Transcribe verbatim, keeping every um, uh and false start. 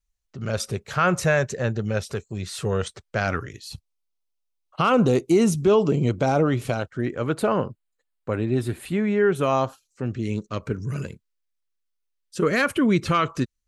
domestic content and domestically sourced batteries. Honda is building a battery factory of its own, but it is a few years off from being up and running. So after we talked to